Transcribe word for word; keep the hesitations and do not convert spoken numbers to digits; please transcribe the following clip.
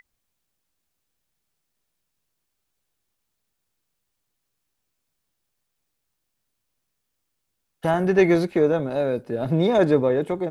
Kendi de gözüküyor değil mi? Evet ya. Niye acaba ya? Çok